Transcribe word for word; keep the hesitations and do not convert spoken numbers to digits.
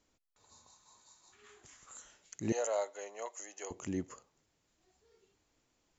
лера огонек видеоклип